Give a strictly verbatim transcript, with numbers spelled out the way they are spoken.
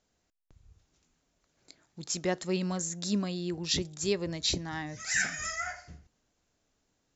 у тебя твои мозги мои уже девы начинаются